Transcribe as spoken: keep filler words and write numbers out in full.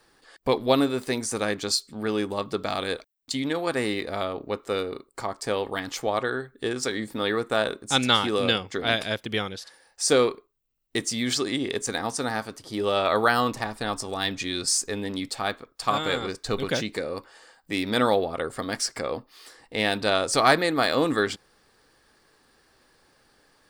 But one of the things that I just really loved about it, do you know what a uh, what the cocktail ranch water is? Are you familiar with that? It's I'm not. No, drink. I, I have to be honest. So it's usually it's an ounce and a half of tequila, around half an ounce of lime juice, and then you type, top ah, it with Topo okay. Chico, the mineral water from Mexico. And uh, so I made my own version.